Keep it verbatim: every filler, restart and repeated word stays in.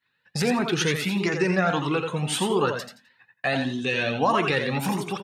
زي ما انتم شايفين قاعدين نعرض لكم صورة الورقة اللي المفروض